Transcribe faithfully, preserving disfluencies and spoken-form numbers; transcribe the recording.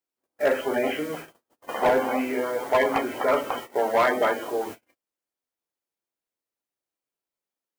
explanations widely, uh, widely discussed for why bicycles